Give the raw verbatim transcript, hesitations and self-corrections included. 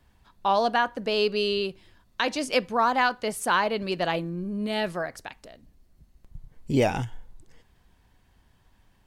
all about the baby. I just, it brought out this side in me that I never expected. Yeah.